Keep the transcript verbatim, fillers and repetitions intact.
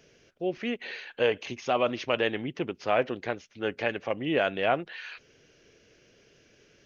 Profi, äh, kriegst aber nicht mal deine Miete bezahlt und kannst ne, keine Familie ernähren.